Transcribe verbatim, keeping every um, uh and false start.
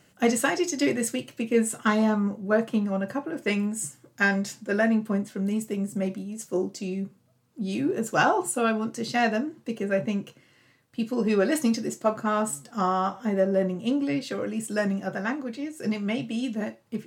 I decided to do it this week because I am working on a couple of things and the learning points from these things may be useful to you as well. So I want to share them because I think people who are listening to this podcast are either learning English or at least learning other languages. And it may be that if